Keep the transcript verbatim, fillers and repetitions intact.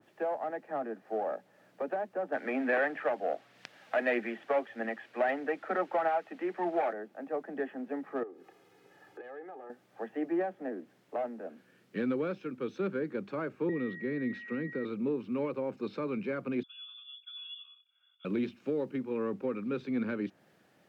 still unaccounted for, but that doesn't mean they're in trouble. A Navy spokesman explained they could have gone out to deeper waters until conditions improved. Larry Miller for C B S News, London. In the Western Pacific, a typhoon is gaining strength as it moves north off the southern Japanese. At least four people are reported missing in heavy